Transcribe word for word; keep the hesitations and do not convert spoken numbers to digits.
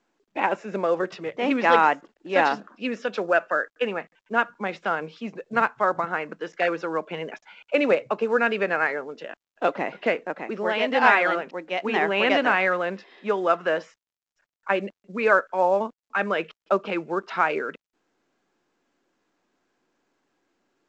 passes him over to me. Thank he was God. Like, yeah. A, he was such a wet fart. Anyway, not my son. He's not far behind, but this guy was a real pain in the ass. Anyway, okay, we're not even in Ireland yet. Okay. Okay. Okay. We we're land in Ireland. Ireland. We're getting we there. We land in there. Ireland. You'll love this. I, we are all, I'm like, okay, we're tired.